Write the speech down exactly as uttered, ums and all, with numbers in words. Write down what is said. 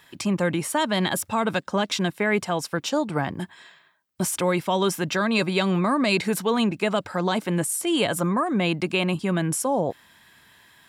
eighteen thirty-seven as part of a collection of fairy tales for children. The story follows the journey of a young mermaid who's willing to give up her life in the sea as a mermaid to gain a human soul.